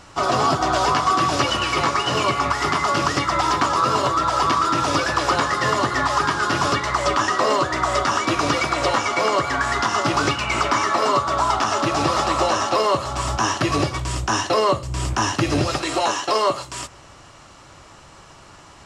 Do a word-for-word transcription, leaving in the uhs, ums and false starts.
Give them what they want, uh.